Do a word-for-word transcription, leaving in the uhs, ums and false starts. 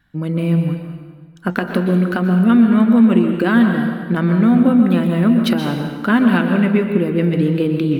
emwe n'emwe. Akatogo nikamanywa munonga omuri Uganda na munonga omu myanya y'omukyaro kandi hariho n'ebyokurya by'emiringo endiijo.